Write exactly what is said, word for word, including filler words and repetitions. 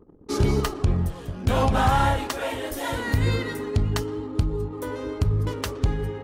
Nobody greater than you.